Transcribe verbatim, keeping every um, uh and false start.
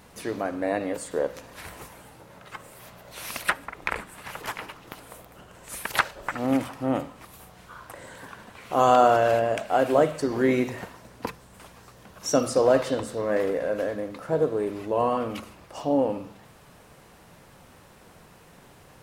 through my manuscript. Mm-hmm. Uh, I'd like to read some selections from a, an, an incredibly long poem